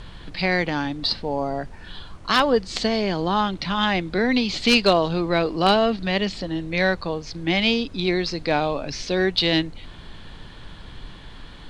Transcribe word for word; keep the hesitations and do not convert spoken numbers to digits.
paradigms for, I would say, a long time. Bernie Siegel, who wrote Love, Medicine, and Miracles many years ago, a surgeon